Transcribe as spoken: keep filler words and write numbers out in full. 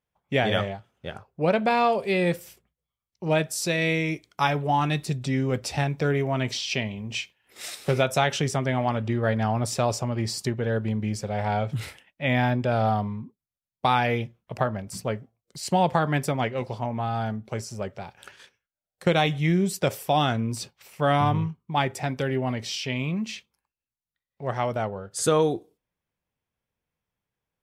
Yeah, you yeah, know? yeah. Yeah. What about if, let's say I wanted to do a ten thirty-one exchange, because that's actually something I want to do right now. I want to sell some of these stupid Airbnbs that I have and um, buy apartments, like small apartments in like Oklahoma and places like that. Could I use the funds from mm. my ten thirty-one exchange, or how would that work? So